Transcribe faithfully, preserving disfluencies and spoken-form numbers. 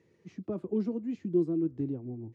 Je suis pas. Aujourd'hui, je suis dans un autre délire, Momo.